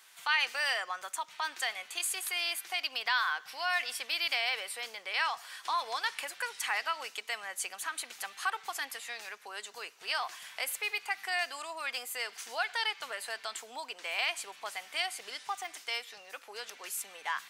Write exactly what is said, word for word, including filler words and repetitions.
오. 먼저 첫 번째는 티씨씨 스텔입니다. 구월 이십일일에 매수했는데요. 어, 워낙 계속 계속 잘 가고 있기 때문에 지금 삼십이 점 팔오 퍼센트 수익률을 보여주고 있고요. 에스피비테크 노루홀딩스 구월 달에 또 매수했던 종목인데 십오 퍼센트, 십일 퍼센트대의 수익률을 보여주고 있습니다.